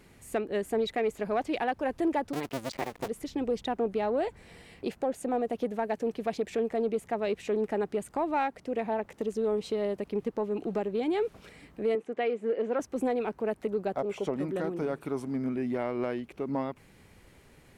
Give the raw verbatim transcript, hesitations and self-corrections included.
Z samiczkami jest trochę łatwiej, ale akurat ten gatunek jest dość charakterystyczny, bo jest czarno-biały i w Polsce mamy takie dwa gatunki, właśnie pszczolinka niebieskawa i pszczolinka napiaskowa, które charakteryzują się takim typowym ubarwieniem, więc tutaj z, z rozpoznaniem akurat tego gatunku problemu nie ma. A pszczolinka to, jak rozumiem, ja laik, to ma